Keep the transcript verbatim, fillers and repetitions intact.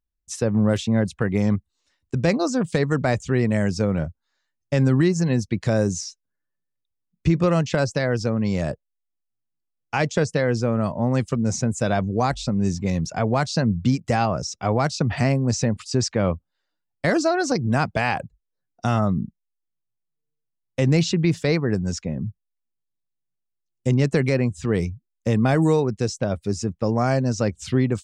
seven rushing yards per game. The Bengals are favored by three in Arizona. And the reason is because people don't trust Arizona yet. I trust Arizona only from the sense that I've watched some of these games. I watched them beat Dallas. I watched them hang with San Francisco. Arizona's like not bad. Um, and they should be favored in this game. And yet they're getting three. And my rule with this stuff is if the line is like three to